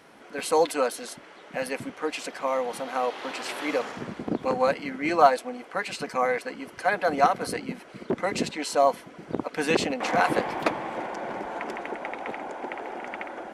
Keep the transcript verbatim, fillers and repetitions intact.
they're sold to us as, as if we purchase a car, we'll somehow purchase freedom. But what you realize when you've purchased a car is that you've kind of done the opposite. You've purchased yourself a position in traffic.